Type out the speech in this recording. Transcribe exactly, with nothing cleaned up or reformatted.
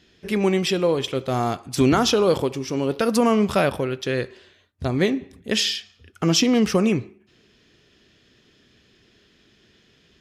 כימונים שלו, יש לו את התזונה שלו, יכול להיות שהוא שומר יותר תזונה ממך, יכול להיות ש... אתה מבין? יש אנשים הם שונים.